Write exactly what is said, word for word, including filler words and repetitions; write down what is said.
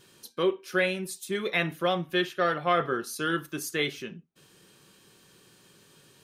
Boat trains to and from Fishguard Harbour serve the station.